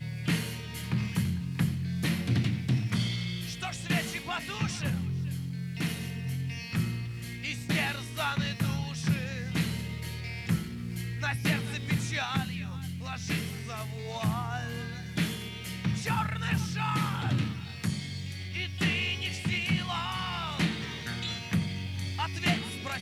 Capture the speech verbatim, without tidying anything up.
Что ж, свечи потушим, истерзаны души, на сердце печалью ложится вуаль, черный шаль, и ты не в силах ответить.